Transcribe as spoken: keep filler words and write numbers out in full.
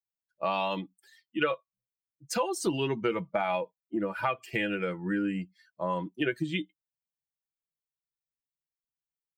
Um, you know, tell us a little bit about, you know, how Canada really, um, you know, because you,